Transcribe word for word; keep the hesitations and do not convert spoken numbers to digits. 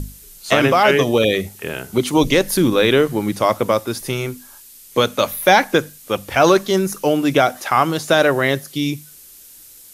So and by the way, yeah. which we'll get to later when we talk about this team, but the fact that the Pelicans only got Thomas Satoransky